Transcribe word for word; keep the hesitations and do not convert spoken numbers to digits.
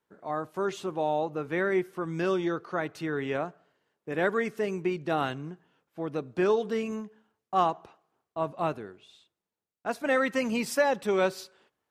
are, first of all, the very familiar criteria that everything be done for the building up of others. That's been everything He said to us